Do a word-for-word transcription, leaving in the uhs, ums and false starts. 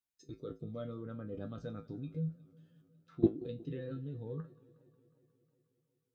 el cuerpo humano de una manera más anatómica, tú entrenas mejor,